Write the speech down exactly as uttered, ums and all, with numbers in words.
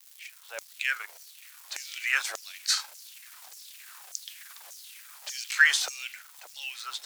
that were given to the Israelites, to the priesthood, to Moses, to